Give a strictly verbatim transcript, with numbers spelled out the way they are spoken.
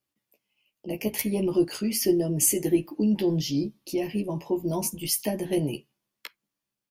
La quatrième recrue se nomme Cédric Ntonji qui arrive en provenance du Stade rennais.